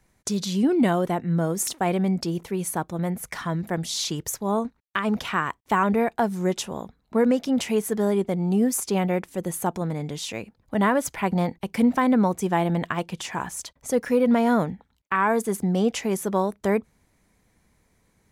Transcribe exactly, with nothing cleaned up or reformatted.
Did you know that most vitamin D three supplements come from sheep's wool? I'm Kat, founder of Ritual. We're making traceability the new standard for the supplement industry. When I was pregnant, I couldn't find a multivitamin I could trust, so I created my own. Ours is made traceable, third